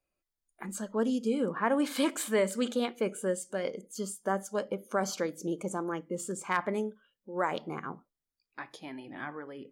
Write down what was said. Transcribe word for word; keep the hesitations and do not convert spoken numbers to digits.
And it's like, what do you do? How do we fix this? We can't fix this, but it's just, that's what, it frustrates me because I'm like, this is happening right now. I can't even, I really,